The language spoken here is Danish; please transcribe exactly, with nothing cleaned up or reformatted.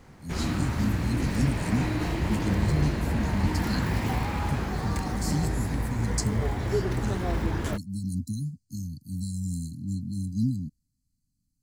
Hvad man gør ved, ved indhold.